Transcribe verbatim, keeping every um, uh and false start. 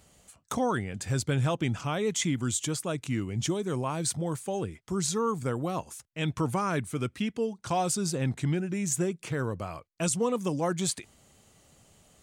Corient has been helping high achievers just like you enjoy their lives more fully, preserve their wealth, and provide for the people, causes, and communities they care about. As one of the largest